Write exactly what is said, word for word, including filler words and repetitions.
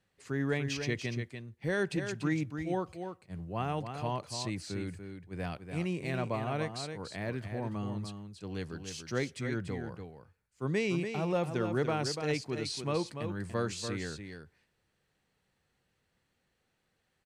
free-range chicken, chicken, heritage, heritage breed, breed pork, pork, and wild-caught wild seafood, seafood without, without any antibiotics, antibiotics or added, or added hormones, hormones delivered, delivered straight, straight to your door. Your door. For me, For me I love I their ribeye steak, steak with a smoke, with a smoke and reverse, and reverse sear. sear.